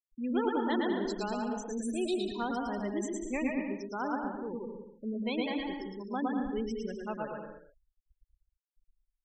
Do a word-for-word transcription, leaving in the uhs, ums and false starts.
You will remember the strong sensation caused by the disappearance of this valuable tool, and the vain efforts of the London police to recover it.